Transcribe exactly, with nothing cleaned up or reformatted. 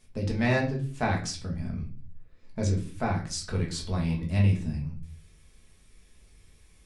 They demanded facts from him, as if facts could explain anything.